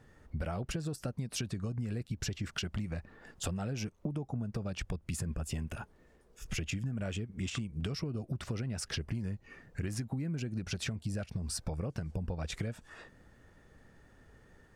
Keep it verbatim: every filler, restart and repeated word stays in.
Brał przez ostatnie trzy tygodnie leki przeciwkrzepliwe, co należy udokumentować podpisem pacjenta. W przeciwnym razie, jeśli doszło do utworzenia skrzepliny, ryzykujemy, że gdy przedsionki zaczną z powrotem pompować krew,